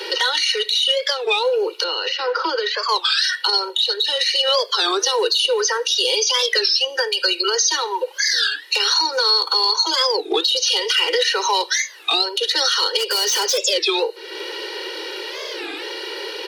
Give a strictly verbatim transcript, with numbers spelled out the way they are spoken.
我当时去钢管舞的上课的时候，嗯、呃，纯粹是因为我朋友叫我去，我想体验一下一个新的那个娱乐项目。然后呢，呃，后来我我去前台的时候，嗯、呃，就正好那个小姐姐就。